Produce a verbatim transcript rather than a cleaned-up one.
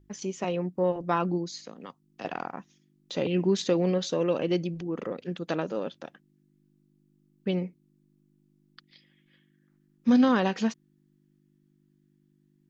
Sì, sai, un po' va a gusto, no? Era, cioè, il gusto è uno solo ed è di burro in tutta la torta. Quindi, ma no, è la classica.